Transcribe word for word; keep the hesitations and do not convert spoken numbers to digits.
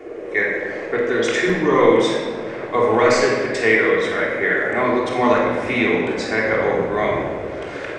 Okay, but there's two rows of russet potatoes right here. I know it looks more like a field, it's heck of overgrown.